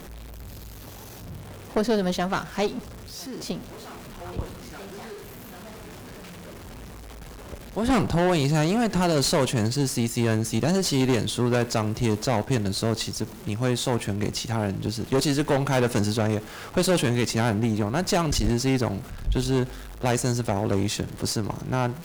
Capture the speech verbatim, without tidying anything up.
或是有什么想法？还是请。我想偷问一下，因为它的授权是 C C N C， 但是其实脸书在张贴照片的时候，其实你会授权给其他人，就是尤其是公开的粉丝专页，会授权给其他人利用。那这样其实是一种就是 license violation， 不是吗？那